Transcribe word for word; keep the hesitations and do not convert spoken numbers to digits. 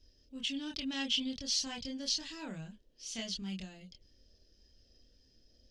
"Would you not imagine it a sight in the Sahara?" says my guide.